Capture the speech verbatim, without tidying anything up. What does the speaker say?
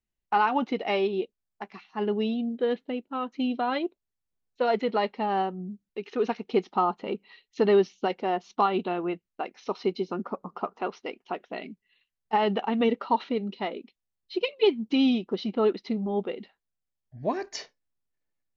and I wanted a like a Halloween birthday party vibe. So I did like um like so it was like a kids party. So there was like a spider with like sausages on, co on cocktail stick type thing. And I made a coffin cake. She gave me a D because she thought it was too morbid. What?